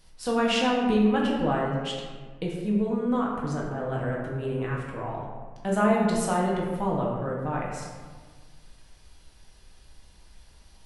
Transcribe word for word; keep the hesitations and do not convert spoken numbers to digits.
So I shall be much obliged if you will not present my letter at the meeting after all, as I have decided to follow her advice.